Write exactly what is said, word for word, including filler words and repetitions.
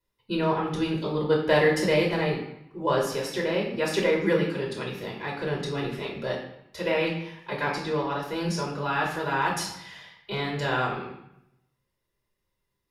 You know, I'm doing a little bit better today than I was yesterday. Yesterday, I really couldn't do anything. I couldn't do anything, but today I got to do a lot of things, so I'm glad for that. And um,